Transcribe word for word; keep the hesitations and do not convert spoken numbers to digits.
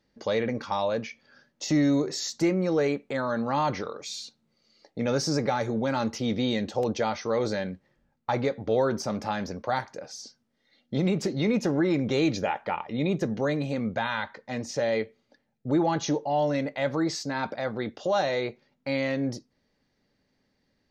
played it in college, to stimulate Aaron Rodgers. You know, this is a guy who went on T V and told Josh Rosen, I get bored sometimes in practice. You need to, you need to re-engage that guy. You need to bring him back and say, we want you all in every snap, every play, and